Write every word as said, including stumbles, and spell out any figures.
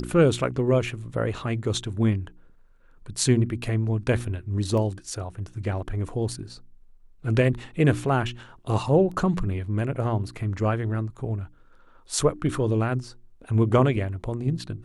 at first like the rush of a very high gust of wind, but soon it became more definite and resolved itself into the galloping of horses. And then, in a flash, a whole company of men-at-arms came driving round the corner, swept before the lads, and were gone again upon the instant.